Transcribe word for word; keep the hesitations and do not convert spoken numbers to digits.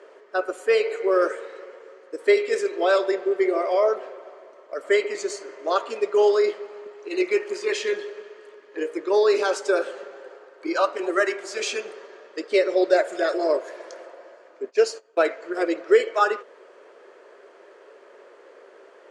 have a fake where the fake isn't wildly moving our arm. Our fake is just locking the goalie in a good position. And if the goalie has to be up in the ready position, they can't hold that for that long. But just by having great body